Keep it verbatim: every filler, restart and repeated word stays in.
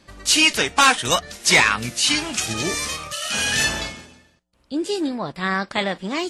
七嘴八舌讲清楚。迎接你我他，快乐平安